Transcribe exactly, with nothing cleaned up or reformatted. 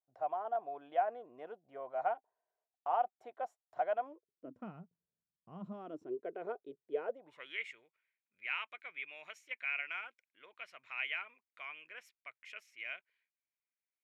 वर्धमानमूल्यानि निरुद्योगः आर्थिकस्थगनं तथा आहारसङ्कटः इत्यादि विषयेषु व्यापकविमोहस्य कारणात् लोकसभायां काङ्ग्रेस् पक्षस्य